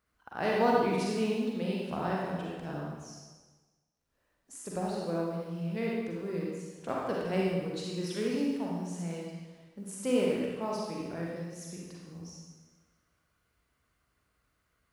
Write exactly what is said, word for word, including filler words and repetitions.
I want you to lend me five hundred pounds. Mister Butterwell, when he heard the words, dropped the paper which he was reading from his hand and stared at Crosby over his spectacles.